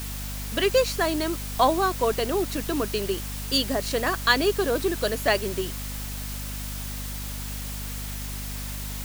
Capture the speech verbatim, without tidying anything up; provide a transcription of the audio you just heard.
British సైన్యం ఔవా కోటను చుట్టుముట్టింది. ఈ ఘర్షణ అనేక రోజులు కొనసాగింది.